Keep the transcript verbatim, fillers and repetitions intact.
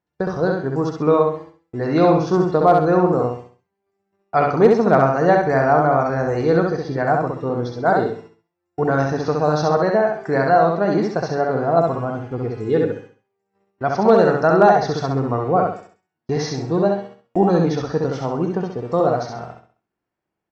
El joder Crepúsculo le dio un susto a más de uno. Al comienzo de la batalla creará una barrera de hielo que girará por todo el escenario. Una vez destrozada esa barrera, creará otra y esta será rodeada por varios bloques de hielo. La forma de derrotarla es usando un mangual, que es sin duda uno de mis objetos favoritos de toda la saga.